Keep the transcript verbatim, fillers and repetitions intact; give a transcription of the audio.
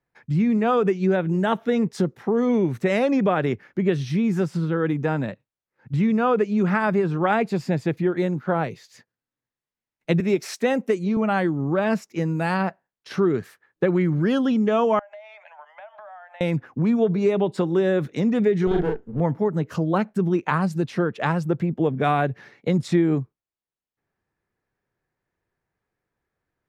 Do you know that you have nothing to prove to anybody because Jesus has already done it? Do you know that you have his righteousness if you're in Christ? And to the extent that you and I rest in that truth, that we really know our name and remember our name, we will be able to live individually, but more importantly, collectively as the church, as the people of God, into